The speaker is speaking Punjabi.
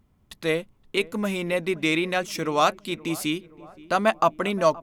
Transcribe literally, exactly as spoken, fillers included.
'ਤੇ ਇੱਕ ਮਹੀਨੇ ਦੀ ਦੇਰੀ ਨਾਲ ਸ਼ੁਰੂਆਤ ਕੀਤੀ ਸੀ ਤਾਂ ਮੈਂ ਆਪਣੀ ਨੌਕਰੀ